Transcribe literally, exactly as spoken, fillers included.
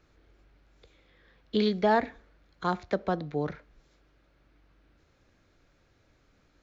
ильдар автоподбор